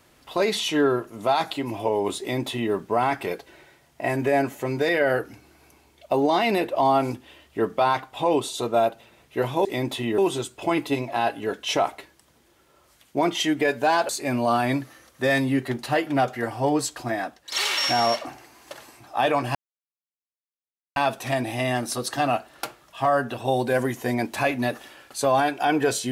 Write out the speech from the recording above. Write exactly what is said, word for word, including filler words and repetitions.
place your vacuum hose into your bracket, and then from there align it on your back post so that your hose into your hose is pointing at your chuck. Once you get that in line, then you can tighten up your hose clamp. Now, I don't have, have ten hands, so it's kind of hard to hold everything and tighten it. So I'm, I'm just